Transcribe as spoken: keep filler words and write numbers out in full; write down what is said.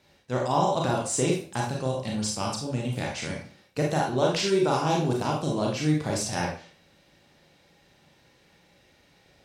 They're all about safe, ethical, and responsible manufacturing. Get that luxury vibe without the luxury price tag.